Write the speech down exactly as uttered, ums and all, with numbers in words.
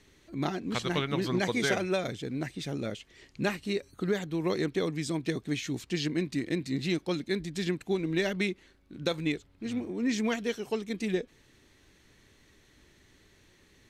ما مش نحكي نحكيش علاش نحكيش علاش نحكي كل واحد والرؤيه نتاعو الفيزيون نتاعو كيفاش يشوف. تجم انت انت نجي نقول لك انت تجم تكون ملاعبي دافنير، نجم ونجم واحد اخر يقول لك انت لا.